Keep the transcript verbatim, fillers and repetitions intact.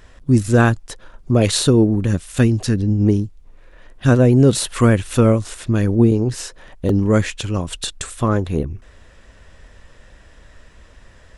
With that, my soul would have fainted in me, had I not spread forth my wings and rushed aloft to find him.